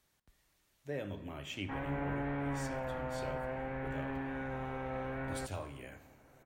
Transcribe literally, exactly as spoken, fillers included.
"They are not my sheep anymore," he said to himself without nostalgia.